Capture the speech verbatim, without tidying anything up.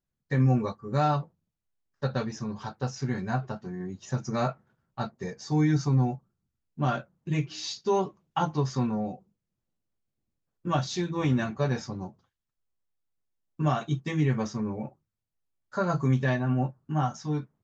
天文学が再びその発達するようになったといういきさつがあって、そういうその、まあ、歴史と、あとその、まあ、修道院なんかでその、まあ、言ってみればその、科学みたいなも、まあ、そういう